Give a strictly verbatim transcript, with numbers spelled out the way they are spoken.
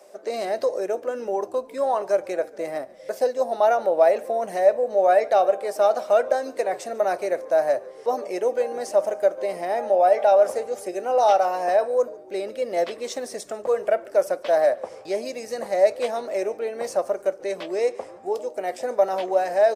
करते हैं तो एरोप्लेन मोड को क्यों ऑन करके रखते हैं। दरअसल जो हमारा मोबाइल फ़ोन है वो मोबाइल टावर के साथ हर टाइम कनेक्शन बना के रखता है। तो हम एरोप्लेन में सफ़र करते हैं, मोबाइल टावर से जो सिग्नल आ रहा है वो प्लेन के नेविगेशन सिस्टम को इंटरप्ट कर सकता है। यही रीज़न है कि हम एरोप्लेन में सफ़र करते हुए वो जो कनेक्शन बना हुआ है